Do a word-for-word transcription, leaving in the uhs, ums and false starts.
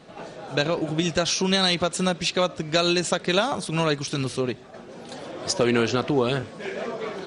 Berra, urbiltasunean aipatzen da pixka bat gal lezakela, zuk nola ikusten duzu hori? Ez da bino esnatu, eh?